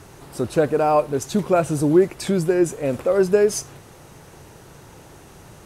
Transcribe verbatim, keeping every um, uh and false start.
So check it out. There's two classes a week, Tuesdays and Thursdays.